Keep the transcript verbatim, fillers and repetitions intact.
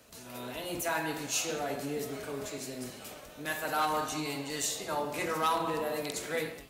Uh, anytime you can share ideas with coaches and methodology and just, you know, get around it, I think it's great.